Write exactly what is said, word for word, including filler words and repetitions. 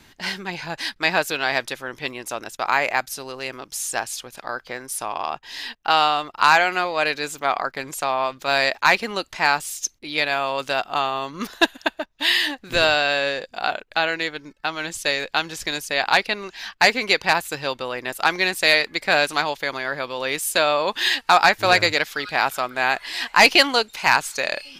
My hu my husband and I have different opinions on this, but I absolutely am obsessed with Arkansas. Um, I don't know what it is about Arkansas, but I can look past, you know, the um the uh, I don't even I'm gonna say I'm just gonna say I can I can get past the hillbilliness. I'm gonna say it because my whole family are hillbillies, so I, I feel like I Yeah. get a free pass on that. I can look past it,